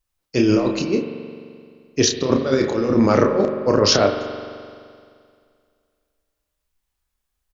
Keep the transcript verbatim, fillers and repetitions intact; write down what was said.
El Loki es torna de color marró o rosat.